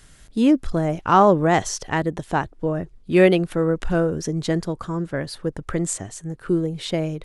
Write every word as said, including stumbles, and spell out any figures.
You play, I'll rest, added the fat boy, yearning for repose and gentle converse with the princess in the cooling shade.